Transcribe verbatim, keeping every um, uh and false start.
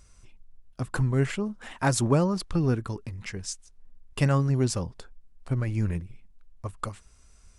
of commercial as well as political interests can only result from a unity of government.